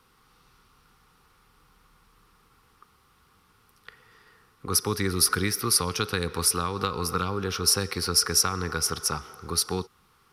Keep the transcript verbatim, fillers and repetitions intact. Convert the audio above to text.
Gospod Jezus Kristus, Oče te je poslal, da ozdravljaš vse, ki so skesanega srca. Gospod